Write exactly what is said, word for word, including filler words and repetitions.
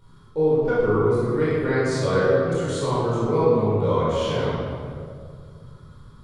Old Pepper was the great-grandsire of Mister Somers' well-known dog, Shem.